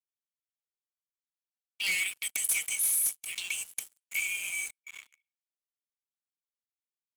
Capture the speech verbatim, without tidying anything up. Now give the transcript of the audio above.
Claro, natación es súper lindo.